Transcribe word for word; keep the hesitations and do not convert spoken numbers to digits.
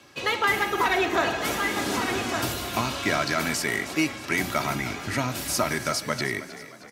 नहीं पड़ेगा तुम्हारा ये घर, नहीं पड़ेगा तुम्हारा ये घर। आपके आ जाने से एक प्रेम कहानी रात साढ़े दस बजे।